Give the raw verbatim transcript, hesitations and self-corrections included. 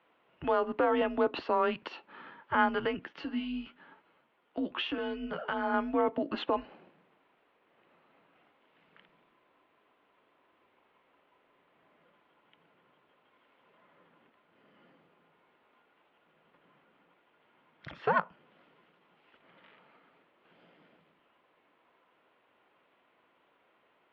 well, the Bury End website and a link to the auction um, where I bought this one. What's that?